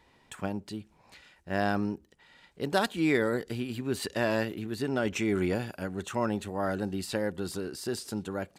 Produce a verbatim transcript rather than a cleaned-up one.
twenty. Um, in that year, he, he was uh, he was in Nigeria, uh, returning to Ireland. He served as Assistant Director